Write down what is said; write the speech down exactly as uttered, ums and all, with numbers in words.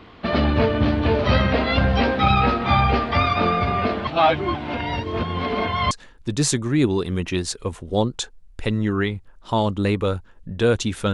The disagreeable images of want, penury, hard labor, dirty furniture,